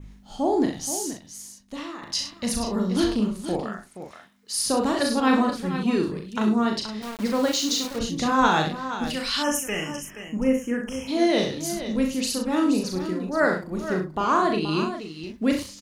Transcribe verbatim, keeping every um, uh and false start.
wholeness. Wholeness. That is what we're looking for. So that is what I want for you. I want your relationship with God, with your husband, with your kids, with your surroundings, with your work, with your body, with